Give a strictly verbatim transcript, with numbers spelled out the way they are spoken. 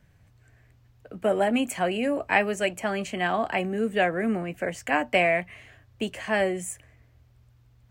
But let me tell you, I was like telling Chanel, I moved our room when we first got there because